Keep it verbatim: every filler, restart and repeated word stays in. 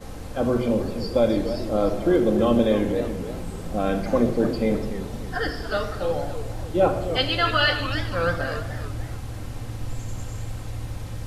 Aboriginal Studies, uh, three of them nominated me uh, in twenty thirteen. That is so cool. Yeah. And you know what? You deserve it.